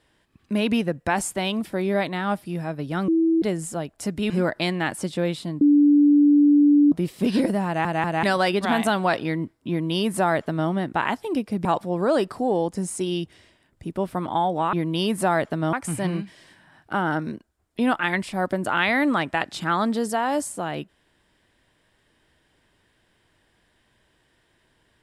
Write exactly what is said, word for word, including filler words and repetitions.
maybe the best thing for you right now, if you have a young is like to be who are in that situation, be figure that out, out, out. You know, like it depends right. on what your your needs are at the moment. But I think it could be helpful, really cool to see people from all walks. Your needs are at the moment, mm-hmm. and um, you know, iron sharpens iron. Like that challenges us. Like